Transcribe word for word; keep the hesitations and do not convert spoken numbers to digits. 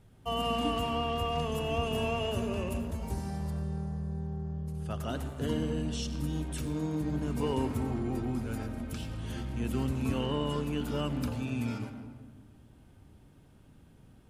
فقط عشق میتونه با بودنش یه دنیای غمگین